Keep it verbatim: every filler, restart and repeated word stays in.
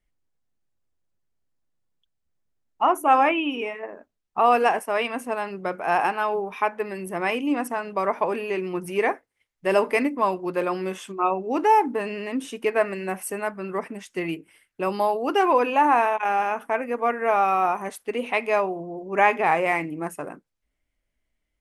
اه سواي. اه لا سواي، مثلا ببقى انا وحد من زمايلي، مثلا بروح اقول للمديرة، ده لو كانت موجودة. لو مش موجودة بنمشي كده من نفسنا بنروح نشتري. لو موجودة بقول لها خارجة برا هشتري حاجة و- وراجع يعني مثلا.